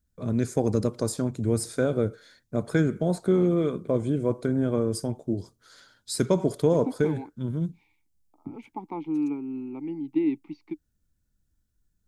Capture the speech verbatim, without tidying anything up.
un effort d'adaptation qui doit se faire. euh, Et après, je pense que ta vie va tenir euh, son cours. Je sais pas pour toi, après. Exactement. Mhm. Je partage le- la même idée, puisque